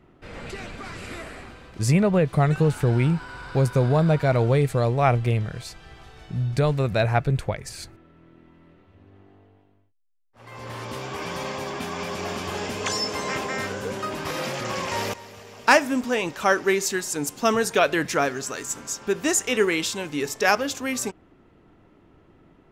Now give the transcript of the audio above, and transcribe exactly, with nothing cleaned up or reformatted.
Xenoblade Chronicles for Wii was the one that got away for a lot of gamers. Don't let that happen twice. I've been playing kart racers since plumbers got their driver's license, but this iteration of the established racing